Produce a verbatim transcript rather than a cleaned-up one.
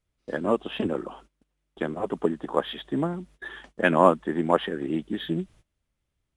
Εννοώ το σύνολο. Και εννοώ το πολιτικό σύστημα, εννοώ τη δημόσια διοίκηση,